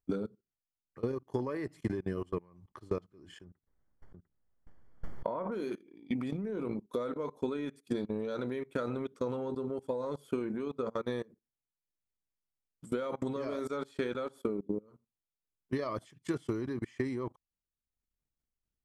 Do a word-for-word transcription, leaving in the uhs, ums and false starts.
Ee, kolay etkileniyor o zaman kız arkadaşın. Abi bilmiyorum, galiba kolay etkileniyor. Yani benim kendimi tanımadığımı falan söylüyor da hani, veya buna Ya benzer şeyler söylüyor. ya açıkçası öyle bir şey yok.